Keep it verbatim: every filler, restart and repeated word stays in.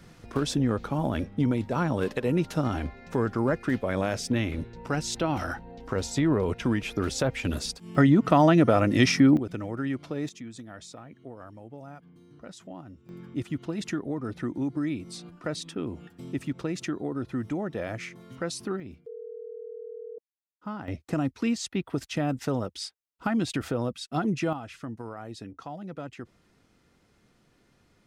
The person you are calling, you may dial it at any time. For a directory by last name, press star. Press zero to reach the receptionist. Are you calling about an issue with an order you placed using our site or our mobile app? Press one. If you placed your order through Uber Eats, press two. If you placed your order through DoorDash, press three. Hi, can I please speak with Chad Phillips? Hi, Mister Phillips. I'm Josh from Verizon calling about your